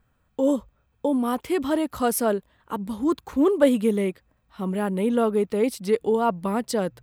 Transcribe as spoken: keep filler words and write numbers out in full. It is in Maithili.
ओह! ओ माथे भरे खसल आ बहुत खून बहि गेलैक। हमरा नहि लगैत अछि जे ओ आब बाँचत।